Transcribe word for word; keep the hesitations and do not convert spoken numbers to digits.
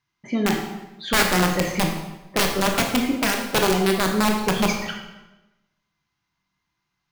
Su organización trató de participar, pero la unidad no hizo registro.